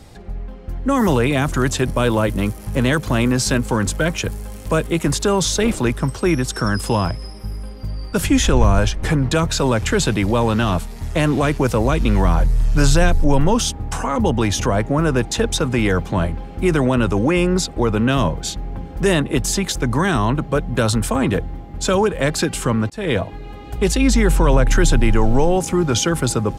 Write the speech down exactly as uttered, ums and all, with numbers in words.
Normally, after it's hit by lightning, an airplane is sent for inspection, but it can still safely complete its current flight. The fuselage conducts electricity well enough, and like with a lightning rod, the zap will most probably strike one of the tips of the airplane, either one of the wings or the nose. Then it seeks the ground but doesn't find it, so it exits from the tail. It's easier for electricity to roll through the surface of the